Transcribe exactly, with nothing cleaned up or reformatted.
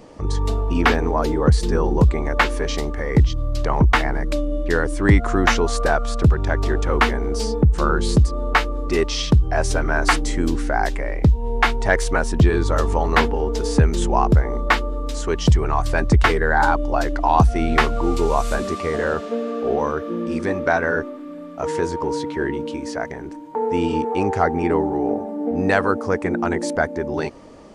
Even while you are still looking at the phishing page, don't panic. Here are three crucial steps to protect your tokens. First, ditch S M S two-factor. Text messages are vulnerable to SIM swapping. Switch to an authenticator app like Authy or Google Authenticator, or even better, a physical security key. Second, the incognito rule. Never click an unexpected link.